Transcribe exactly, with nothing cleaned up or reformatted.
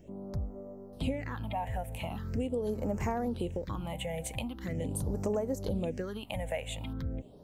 Here at Out and About Healthcare, we believe in empowering people on their journey to independence with the latest in mobility innovation.